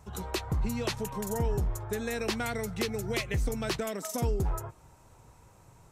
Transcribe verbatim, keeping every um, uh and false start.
He up for parole, then let him out, I'm getting wet, that's on my daughter's soul.